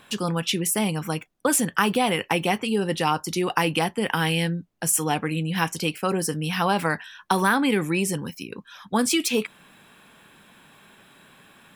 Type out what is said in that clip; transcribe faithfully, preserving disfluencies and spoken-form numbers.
in what she was saying of like, listen, I get it. I get that you have a job to do. I get that I am a celebrity and you have to take photos of me. However, allow me to reason with you. Once you take